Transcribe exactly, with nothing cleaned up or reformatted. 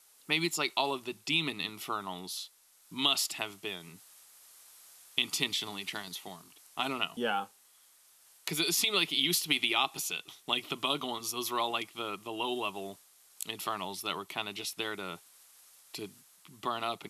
Maybe it's like all of the demon infernals must have been intentionally transformed. I don't know. Yeah. Because it seemed like it used to be the opposite. Like the bug ones, those were all like the, the low-level infernals that were kind of just there to to burn up